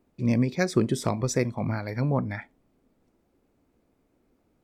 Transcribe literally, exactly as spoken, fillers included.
เนี่ยมีแค่ ศูนย์จุดสองเปอร์เซ็นต์ ของมหาวิทยาลัยทั้งหมดนะ